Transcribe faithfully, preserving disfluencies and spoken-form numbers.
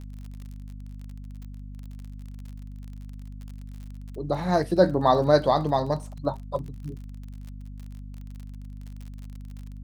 والدحيح هيفيدك بمعلومات، وعنده معلومات في كل حاجة.